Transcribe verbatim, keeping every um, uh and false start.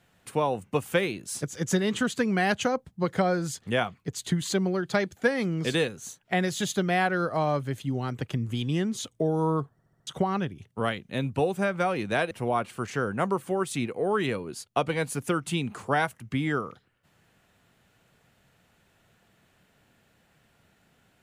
twelve buffets. It's it's an interesting matchup because yeah. it's two similar type things. It is. And it's just a matter of if you want the convenience or quantity. Right. And both have value. That to watch for sure. Number four seed Oreos up against the thirteen Craft Beer.